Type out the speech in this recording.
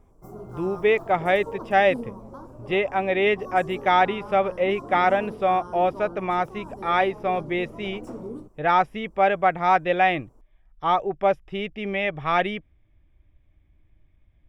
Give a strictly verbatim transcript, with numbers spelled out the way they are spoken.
दुबे कहैत छथि जे अंग्रेज अधिकारीसभ एहि कारणसँ औसत मासिक आय सँ बेसी राशि पर बढ़ा देलनि आ उपस्थितिमे भारी